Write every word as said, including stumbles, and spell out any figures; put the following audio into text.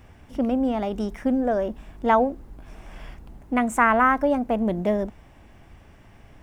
คือไม่มีอะไรดีขึ้นเลยแล้วนางซาร่าก็ยังเป็นเหมือนเดิม